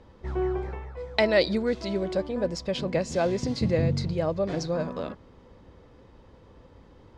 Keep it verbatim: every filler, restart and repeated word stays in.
And uh, you were you were talking about the special guest, so I listened to the to the album as well.